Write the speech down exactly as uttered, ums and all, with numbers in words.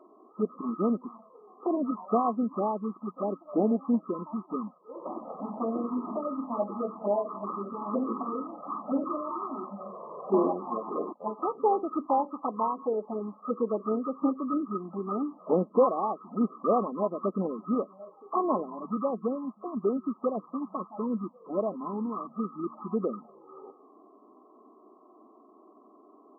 criptogênicos foram de caso em caso explicar como funciona o sistema. Então, a gente pode fazer respostas que já vem qualquer coisa que possa acabar com o futuro da gente é sempre bem-vindo, né? Com coragem e fé na nova tecnologia, a Ana Laura de dez anos também quis ter a sensação de pôr a mão no ar do egípcio do bem.